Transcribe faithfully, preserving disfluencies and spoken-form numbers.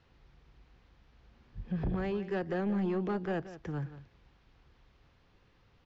Мои года, мое богатство.